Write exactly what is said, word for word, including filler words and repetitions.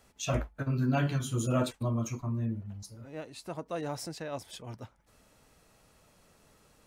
Şarkını dinlerken sözleri açmadan ben çok anlayamıyorum mesela. Ya işte hatta Yasin şey yazmış orada.